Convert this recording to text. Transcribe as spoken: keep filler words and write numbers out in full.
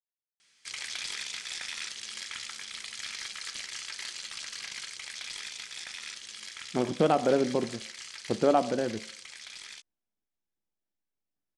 انا كنت بلعب بلابل برضه. كنت بلعب بلابل.